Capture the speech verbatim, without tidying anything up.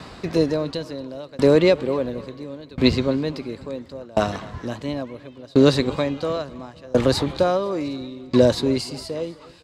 Tengo chance en las dos categorías, pero bueno, el objetivo nuestro principalmente que jueguen todas la, las nenas, por ejemplo, las sub doce que jueguen todas, más allá del resultado, y la sub dieciséis